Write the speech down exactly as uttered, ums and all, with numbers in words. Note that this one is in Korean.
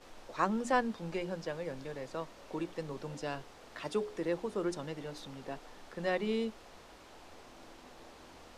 광산 붕괴 현장을 연결해서 고립된 노동자 가족들의 호소를 전해드렸습니다. 그날이